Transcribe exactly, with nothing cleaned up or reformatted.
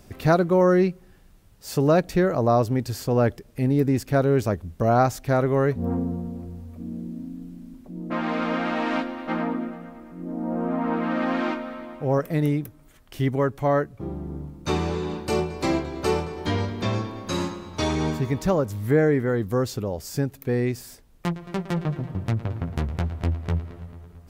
The category select here allows me to select any of these categories, like brass category. Or any keyboard part. So you can tell it's very, very versatile. Synth bass.